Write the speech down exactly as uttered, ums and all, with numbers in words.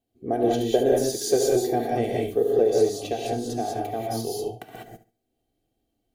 managed Bennett's successful campaign for a place in Chatham Town Council.